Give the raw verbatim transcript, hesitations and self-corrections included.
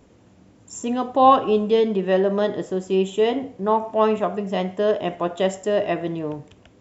Singapore Indian Development Association Northpoint Shopping Centre and Portchester Avenue